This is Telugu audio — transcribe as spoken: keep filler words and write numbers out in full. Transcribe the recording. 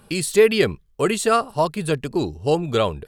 ఈ స్టేడియం ఒడిశా హాకీ జట్టుకు హోమ్ గ్రౌండ్.